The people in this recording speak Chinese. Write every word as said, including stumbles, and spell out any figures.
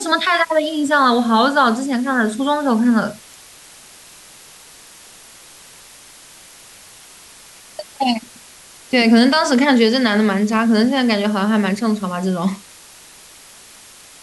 什么太大的印象了，我好早之前看的，初中的时候看的。对，对，可能当时看觉得这男的蛮渣，可能现在感觉好像还蛮正常吧，这种。